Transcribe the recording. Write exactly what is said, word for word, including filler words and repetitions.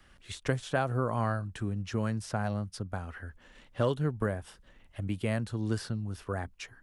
She stretched out her arm to enjoin silence about her, held her breath, and began to listen with rapture.